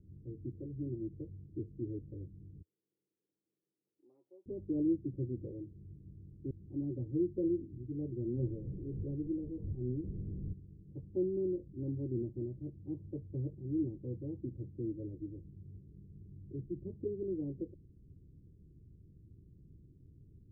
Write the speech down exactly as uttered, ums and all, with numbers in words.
সংকোচনহীন সৃষ্টি হৈ পৰে। মাকৰ পৰা পোৱালিৰ পৃথকীকৰণ। আমাৰ গাহৰি পোৱালি যিবিলাক জন্ম হয় এই পোৱালিবিলাকক আমি ছাপন্ন নম্বৰ দিনাখন অৰ্থাৎ আঠ সপ্তাহত আমি মাকৰ পৰা পৃথক কৰিব লাগিব। এই পৃথক কৰিবলৈ যাওঁতে